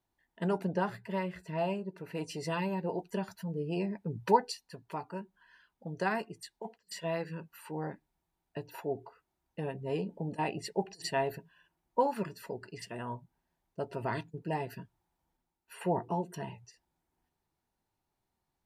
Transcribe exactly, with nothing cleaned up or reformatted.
En op een dag krijgt hij, de profeet Jesaja, de opdracht van de Heer, een bord te pakken om daar iets op te schrijven voor het volk. Uh, nee, om daar iets op te schrijven over het volk Israël, dat bewaard moet blijven. Voor altijd.